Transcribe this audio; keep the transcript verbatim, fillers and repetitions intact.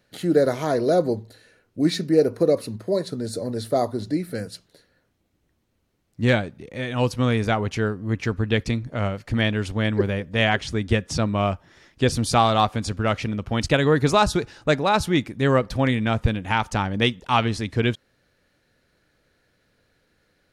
execute at a high level, we should be able to put up some points on this on this Falcons defense. Yeah, and ultimately, is that what you're what you're predicting? Uh, Commanders win, where they, they actually get some uh, get some solid offensive production in the points category. Because last week, like last week, they were up twenty to nothing at halftime, and they obviously could have.